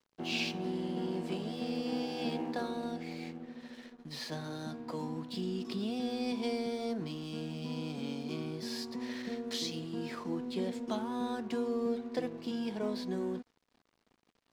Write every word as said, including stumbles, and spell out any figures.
Śni witach w zakoutík měst, příchutě v pádu trpký hroznou.